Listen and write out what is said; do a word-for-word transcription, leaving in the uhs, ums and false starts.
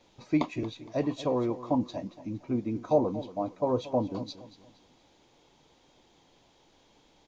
features editorial content, including columns by correspondents